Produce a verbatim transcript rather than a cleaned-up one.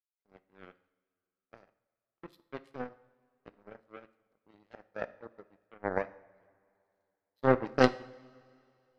crucifixion and the resurrection, that we have that hope of eternal life. So we thank you